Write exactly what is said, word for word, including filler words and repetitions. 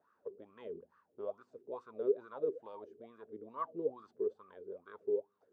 what we named. Now, this of course is another flaw, which means that we do not know who this person is, and therefore